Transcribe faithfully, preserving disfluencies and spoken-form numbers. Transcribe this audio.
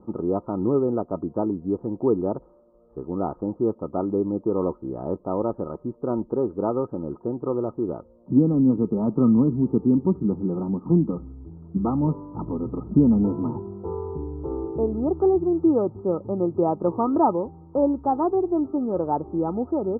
Riaza nueve en la capital y diez en Cuéllar, según la Agencia Estatal de Meteorología. A esta hora se registran tres grados en el centro de la ciudad. cien años de teatro no es mucho tiempo si lo celebramos juntos. Vamos a por otros cien años más. El miércoles veintiocho, en el Teatro Juan Bravo, El cadáver del señor García Mujeres